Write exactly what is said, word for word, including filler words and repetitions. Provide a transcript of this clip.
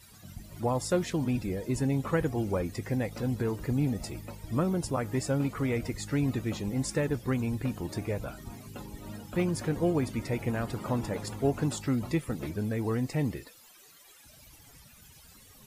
While social media is an incredible way to connect and build community, moments like this only create extreme division instead of bringing people together. Things can always be taken out of context or construed differently than they were intended.